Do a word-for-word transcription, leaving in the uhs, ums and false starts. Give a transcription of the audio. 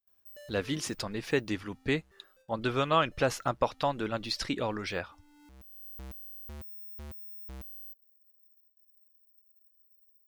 La ville s'est en effet développée en devenant une place importante de l'industrie horlogère.